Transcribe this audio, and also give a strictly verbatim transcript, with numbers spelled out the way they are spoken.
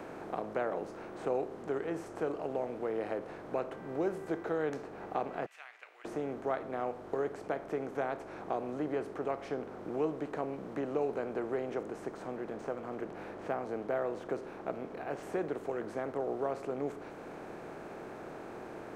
uh, barrels. So there is still a long way ahead. But with the current um, attack that we're seeing right now, we're expecting that um, Libya's production will become below than the range of the six hundred and seven hundred thousand barrels, because um, as Sidr, for example, or Ras Lanuf,